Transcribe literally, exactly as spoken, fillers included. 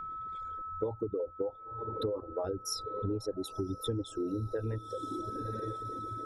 Poco dopo, Torvalds mise a disposizione su Internet